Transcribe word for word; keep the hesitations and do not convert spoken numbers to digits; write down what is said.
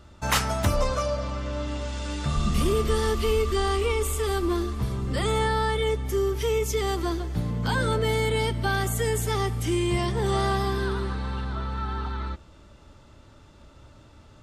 भीगा भीगा ये समा, मैं और तू भी जवा, आ मेरे पास साथिया।